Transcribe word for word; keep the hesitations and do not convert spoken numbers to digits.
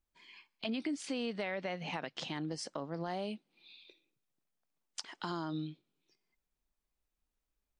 And you can see there that they have a canvas overlay. Um,